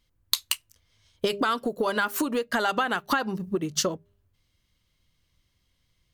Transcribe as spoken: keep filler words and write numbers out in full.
Ekpankukwo na food wey Calabar and Akwa Ibom people dey chop.